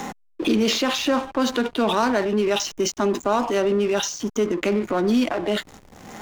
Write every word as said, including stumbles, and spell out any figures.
Il est chercheur post-doctoral à l'université Stanford et à l'université de Californie à Berkeley.